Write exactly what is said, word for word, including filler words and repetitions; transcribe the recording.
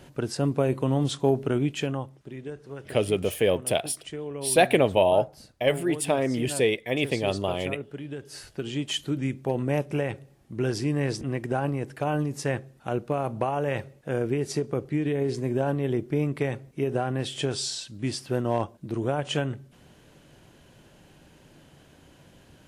because of the failed test. Second of all, every time you say anything online, blazine iz nekdanje tkalnice ali pa bale, ve ce papirja iz nekdanje lepenke, je danes čas bistveno drugačen.